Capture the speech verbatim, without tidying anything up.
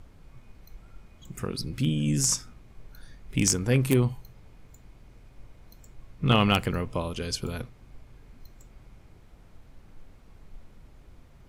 Some frozen peas. Peas and thank you. No, I'm not going to apologize for that.